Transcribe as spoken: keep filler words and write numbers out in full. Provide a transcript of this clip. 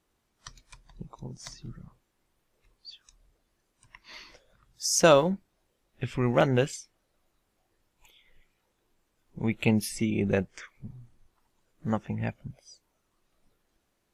equals zero. zero. So if we run this, we can see that nothing happens.